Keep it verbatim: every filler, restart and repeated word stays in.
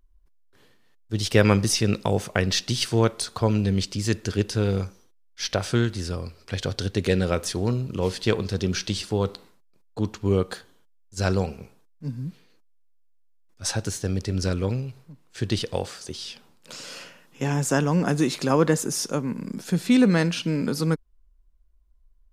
würde ich gerne mal ein bisschen auf ein Stichwort kommen, nämlich diese dritte Staffel, dieser vielleicht auch dritte Generation, läuft ja unter dem Stichwort Good Work Salon. Mhm. Was hat es denn mit dem Salon für dich auf sich? Ja, Salon, also ich glaube, das ist ähm, für viele Menschen so eine